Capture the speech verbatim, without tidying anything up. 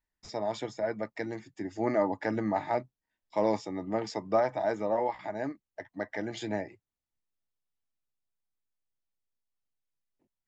مثلا عشر ساعات بتكلم في التليفون او بتكلم مع حد، خلاص انا دماغي صدعت، عايز اروح انام، أك- ما اتكلمش نهائي.